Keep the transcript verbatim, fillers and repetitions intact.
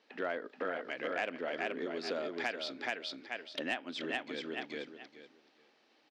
Driver, or, or Adam Driver. Adam Driver. It was uh, Patterson, Patterson, Patterson, and that one's really, that good. Was really good. Really good.